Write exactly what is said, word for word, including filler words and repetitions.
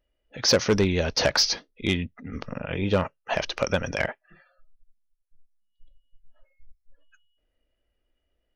except for the uh, text. You uh, you don't have to put them in there.